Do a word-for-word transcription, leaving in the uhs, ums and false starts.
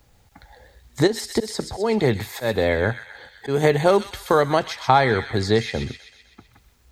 This disappointed Feder, who had hoped for a much higher position.